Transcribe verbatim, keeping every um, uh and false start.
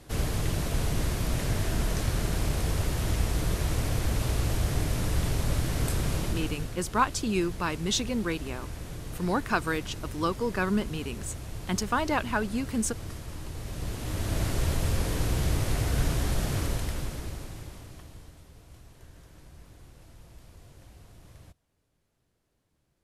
Meeting is brought to you by Michigan Radio. For more coverage of local government meetings and to find out how you can support